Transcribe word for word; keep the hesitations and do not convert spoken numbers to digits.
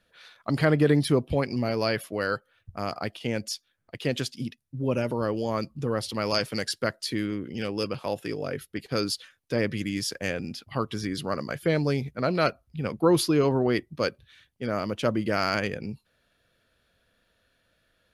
I'm kind of getting to a point in my life where uh, I can't I can't just eat whatever I want the rest of my life and expect to, you know, live a healthy life, because diabetes and heart disease run in my family. And I'm not, you know, grossly overweight, but, you know, I'm a chubby guy, and